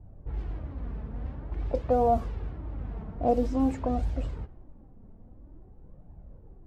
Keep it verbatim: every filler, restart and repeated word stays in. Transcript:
эту резиночку на спуск.